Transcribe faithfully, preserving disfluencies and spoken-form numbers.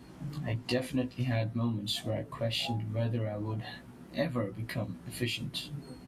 I definitely had moments where I questioned whether I would ever become efficient.